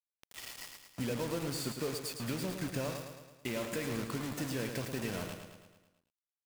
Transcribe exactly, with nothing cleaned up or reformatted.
Il abandonne ce poste deux ans plus tard et intègre le comité directeur fédéral.